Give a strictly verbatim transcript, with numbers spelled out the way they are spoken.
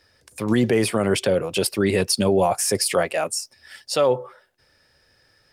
three base runners total, just three hits, no walks, six strikeouts. So